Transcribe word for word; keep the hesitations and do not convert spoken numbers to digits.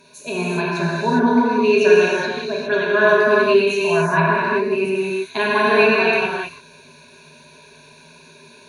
in like sort of rural communities or like, like really rural communities or migrant communities. And I'm wondering, like,